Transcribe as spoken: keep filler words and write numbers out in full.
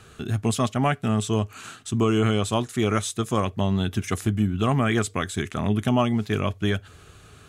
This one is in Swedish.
Här på den svenska marknaden så, så börjar det höjas allt fler röster för att man typ ska förbjuda de här elsparkcyklarna. Och då kan man argumentera att det